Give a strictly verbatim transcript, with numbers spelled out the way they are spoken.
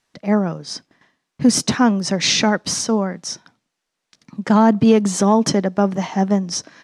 arrows, whose tongues are sharp swords. God be exalted above the heavens,